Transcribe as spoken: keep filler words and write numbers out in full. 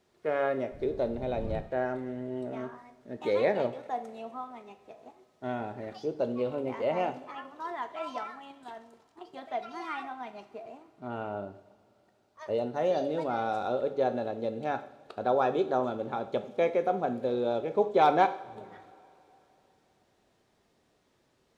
uh, nhạc trữ tình hay là nhạc um, dạ, trẻ rồi? Nhạc trữ tình nhiều hơn là nhạc trẻ. À, nhạc trữ tình nhiều hơn nhạc dạ, trẻ ha. Ai cũng nói là cái giọng em là nhạc trữ tình nó hay hơn là nhạc trẻ. À, thì anh thấy là nếu mà ở ở trên này là nhìn ha, là đâu ai biết đâu mà mình họ chụp cái cái tấm hình từ cái khúc trên đó.